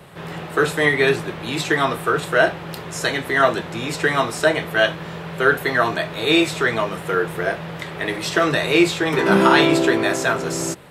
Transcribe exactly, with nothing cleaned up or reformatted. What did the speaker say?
First finger goes to the B string on the first fret, second finger on the D string on the second fret, third finger on the A string on the third fret, and if you strum the A string to the high E string, that sounds a